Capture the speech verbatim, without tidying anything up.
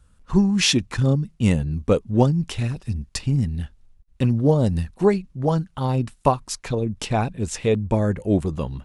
Who should come in but one cat and tin? And one great one-eyed fox-colored cat as head barred over them.